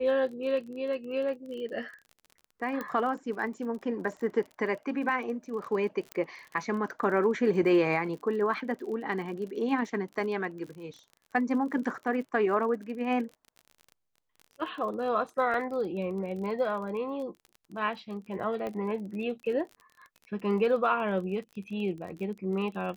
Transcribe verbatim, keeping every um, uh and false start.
طيارة كبيرة كبيرة كبيرة كبيرة. طيب خلاص، يبقى انت ممكن بس تت- ترتبي بقى انت واخواتك عشان ما تكرروش الهدية، يعني كل واحدة تقول انا هجيب ايه عشان التانية ما تجيبهاش، فانت ممكن تختاري الطيارة وتجيبيها له. صح والله، هو أصلا عنده يعني من عيد ميلاده الأولاني بقى، عشان كان أول عيد ميلاد ليه وكده، فكان جاله بقى عربيات كتير، بقى جاله كمية